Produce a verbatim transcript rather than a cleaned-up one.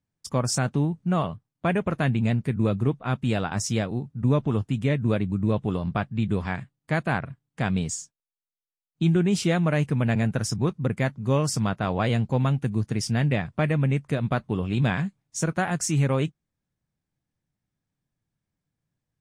Skor satu nol pada pertandingan kedua grup A Piala Asia U dua puluh tiga dua ribu dua puluh empat di Doha, Qatar, Kamis. Indonesia meraih kemenangan tersebut berkat gol semata wayang Komang Teguh Trisnanda pada menit ke empat puluh lima, serta aksi heroik